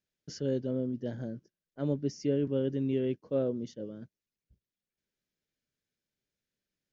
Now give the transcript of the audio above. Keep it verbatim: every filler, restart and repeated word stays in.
را ادامه میدهند، اما بسیاری وارد نیروی کار میشوند.